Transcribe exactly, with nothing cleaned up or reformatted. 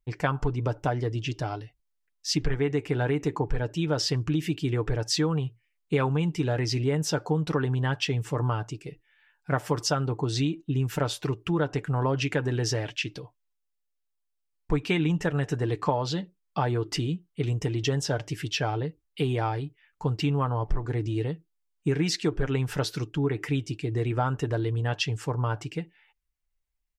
nel campo di battaglia digitale. Si prevede che la rete cooperativa semplifichi le operazioni e aumenti la resilienza contro le minacce informatiche, rafforzando così l'infrastruttura tecnologica dell'esercito. Poiché l'Internet delle cose, I O T, e l'intelligenza artificiale, A I, continuano a progredire, il rischio per le infrastrutture critiche derivante dalle minacce informatiche